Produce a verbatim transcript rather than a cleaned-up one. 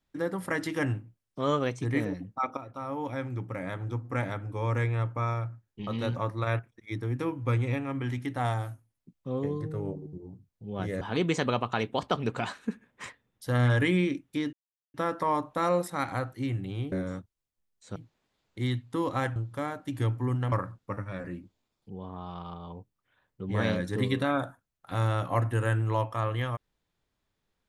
Kita itu fried chicken. Oh, fried Jadi kalau chicken. kakak tahu ayam geprek, ayam geprek, ayam goreng apa, Mm-mm. outlet-outlet gitu, itu banyak yang ngambil di kita. Kayak gitu. Oh, Iya. waduh, hari bisa berapa kali potong tuh, Kak? Sehari kita total saat ini So- itu angka tiga puluh enam per, per hari. Wow, Ya, lumayan jadi tuh. kita eh, orderan lokalnya